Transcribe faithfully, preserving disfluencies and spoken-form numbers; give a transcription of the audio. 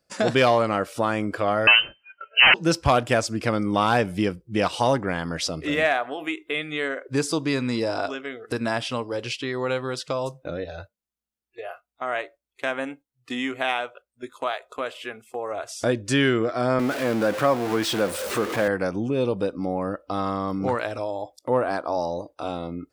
We'll be all in our flying car. This podcast will be coming live via via hologram or something. Yeah, we'll be in your. This will be in the uh, living room. The National Registry or whatever it's called. Oh yeah. Yeah. All right, Kevin. Do you have the qu- question for us? I do, um, and I probably should have prepared a little bit more, um, or at all, or at all. Um,